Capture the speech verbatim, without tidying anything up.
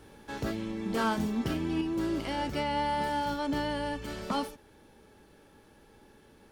Dann ging er gerne auf